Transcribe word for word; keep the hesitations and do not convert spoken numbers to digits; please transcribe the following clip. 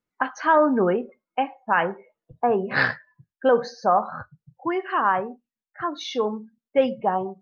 atalnwyd, effaith, eich, glywsoch, hwyrhau, calsiwm, deugain,